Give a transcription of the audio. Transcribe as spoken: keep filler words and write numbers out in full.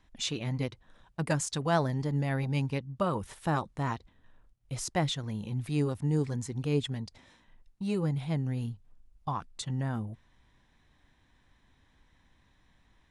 she ended. Augusta Welland and Mary Mingott both felt that, especially in view of Newland's engagement, you and Henry ought to know.